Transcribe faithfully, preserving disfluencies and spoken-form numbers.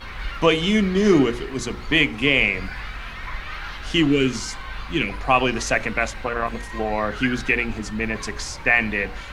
But you knew if it was a big game, he was, you know, probably the second best player on the floor. He was getting his minutes extended.